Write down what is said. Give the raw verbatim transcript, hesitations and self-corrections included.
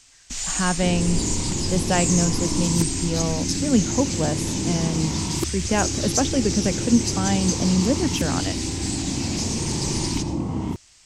Having this diagnosis made me feel really hopeless and freaked out, especially because I couldn't find any literature on it.